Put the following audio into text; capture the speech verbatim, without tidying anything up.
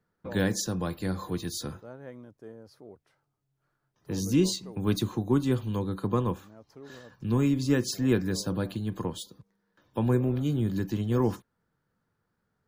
помогать собаке охотиться. Здесь, в этих угодьях, много кабанов. Но и взять след для собаки непросто. По моему мнению, для тренировки